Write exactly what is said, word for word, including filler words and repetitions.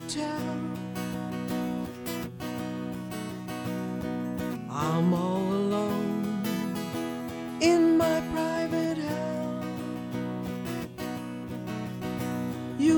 town. I'm all alone in my private house.